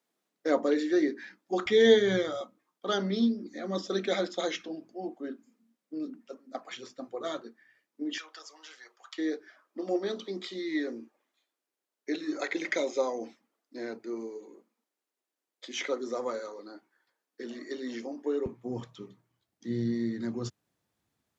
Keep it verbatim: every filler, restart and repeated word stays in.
É, eu parei de ver aí. Porque, pra mim, é uma série que se arrastou um pouco na parte dessa temporada e me tirou tesão de ver. Porque no momento em que ele, aquele casal, né, do, que escravizava ela, né, ele, eles vão pro aeroporto e negociam